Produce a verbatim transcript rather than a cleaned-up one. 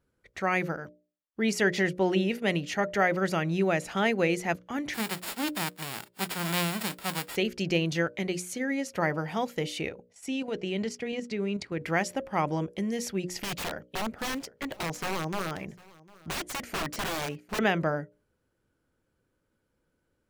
driver. Researchers believe many truck drivers on U S highways have uncharted playback maps, which remains a public safety danger and a serious driver health issue. See what the industry is doing to address the problem in this week's feature, in print and also online. That's it for today. Remember,